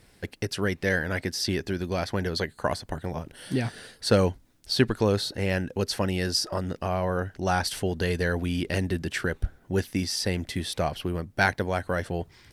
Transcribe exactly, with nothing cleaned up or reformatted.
like it's right there, and I could see it through the glass windows, like across the parking lot. Yeah. So super close. And what's funny is on our last full day there, we ended the trip with these same two stops. We went back to Black Rifle,